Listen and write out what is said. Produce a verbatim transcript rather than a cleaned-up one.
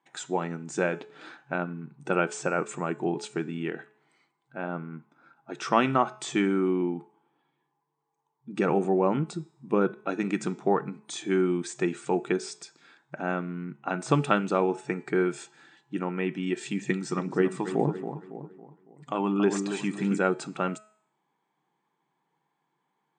X, Y, and Z um, that I've set out for my goals for the year. Um, I try not to get overwhelmed, but I think it's important to stay focused. Um, and sometimes I will think of, you know, maybe a few things that I'm grateful for. I will list a few things out sometimes.